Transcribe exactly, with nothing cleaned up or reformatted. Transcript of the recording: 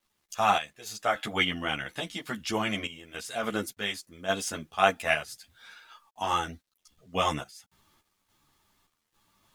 Hi, this is Doctor William Renner. Thank you for joining me in this evidence-based medicine podcast on wellness.